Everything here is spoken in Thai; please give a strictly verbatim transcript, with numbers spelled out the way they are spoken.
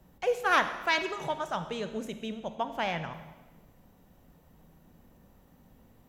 ไอสัตว์แฟนที่เพิ่งคบมาสองปีกับกูสิบปีมึงปกป้องแฟนเหรอ